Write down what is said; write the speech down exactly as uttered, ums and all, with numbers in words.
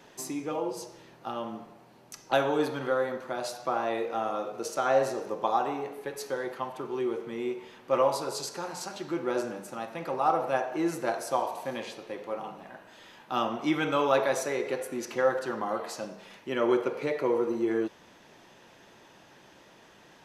Seagulls. Um, I've always been very impressed by uh, the size of the body. It fits very comfortably with me, but also it's just got a, such a good resonance, and I think a lot of that is that soft finish that they put on there. Um, even though, like I say, it gets these character marks, and you know, with the pick over the years,